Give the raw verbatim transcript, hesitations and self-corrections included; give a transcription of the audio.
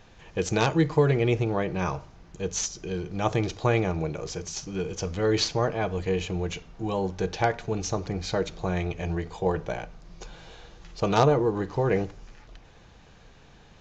It's not recording anything right now. It's uh, nothing's playing on Windows. It's it's a very smart application which will detect when something starts playing and record that. So now that we're recording,